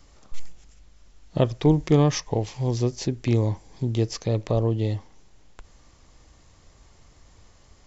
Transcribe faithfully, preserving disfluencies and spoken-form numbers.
артур пирожков зацепила детская пародия